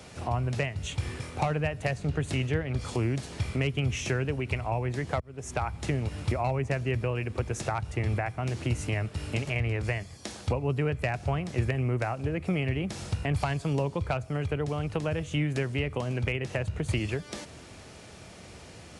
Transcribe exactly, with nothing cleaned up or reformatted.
on the bench. Part of that testing procedure includes making sure that we can always recover the stock tune. You always have the ability to put the stock tune back on the P C M in any event. What we'll do at that point is then move out into the community and find some local customers that are willing to let us use their vehicle in the beta test procedure.